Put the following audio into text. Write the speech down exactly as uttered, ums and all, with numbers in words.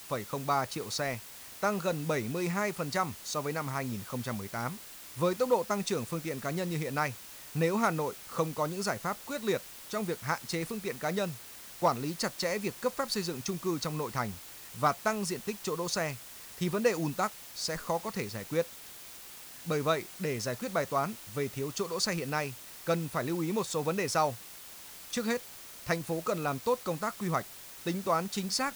phẩy không ba triệu xe, tăng gần bảy mươi hai phần trăm so với năm hai nghìn không trăm mười tám. Với tốc độ tăng trưởng phương tiện cá nhân như hiện nay, nếu Hà Nội không có những giải pháp quyết liệt trong việc hạn chế phương tiện cá nhân, quản lý chặt chẽ việc cấp phép xây dựng chung cư trong nội thành và tăng diện tích chỗ đỗ xe, thì vấn đề ùn tắc sẽ khó có thể giải quyết. Bởi vậy, để giải quyết bài toán về thiếu chỗ đỗ xe hiện nay, cần phải lưu ý một số vấn đề sau. Trước hết, thành phố cần làm tốt công tác quy hoạch, tính toán chính xác